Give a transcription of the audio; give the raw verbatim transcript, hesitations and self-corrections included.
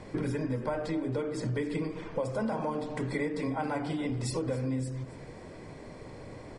Within the party, without its backing, was tantamount to creating anarchy and disorderliness.